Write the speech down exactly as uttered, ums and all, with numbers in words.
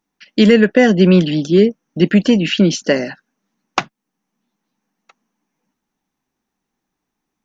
Il est le père d'Émile Villiers, député du Finistère.